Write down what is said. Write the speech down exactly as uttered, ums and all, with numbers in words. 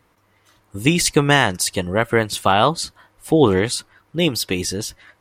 These commands can reference files, folders, namespaces,